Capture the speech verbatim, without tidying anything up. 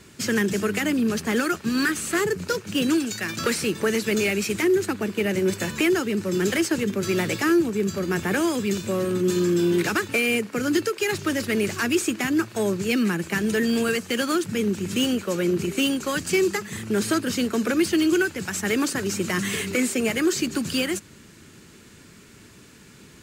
Sonante, porque ahora mismo está el oro más harto que nunca. Pues sí, puedes venir a visitarnos a cualquiera de nuestras tiendas, o bien por Manresa, o bien por Viladecans, o bien por Mataró, o bien por mmm, Gavà. Eh, por donde tú quieras puedes venir a visitarnos, o bien marcando el nueve cero dos, veinticinco, veinticinco, ochenta. Nosotros, sin compromiso ninguno, te pasaremos a visitar. Te enseñaremos, si tú quieres,